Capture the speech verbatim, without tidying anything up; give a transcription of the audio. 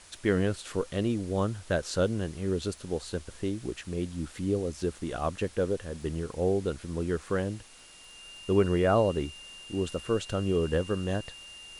experienced for any one that sudden and irresistible sympathy which made you feel as if the object of it had been your old and familiar friend, though in reality it was the first time you had ever met